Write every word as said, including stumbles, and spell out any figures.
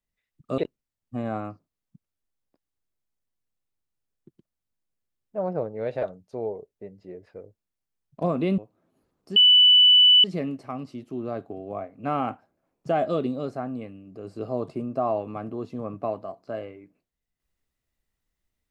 呃，哎呀，那为什么你会想坐连接车？哦，连之前长期住在国外，那在二零二三年的时候，听到蛮多新闻报道在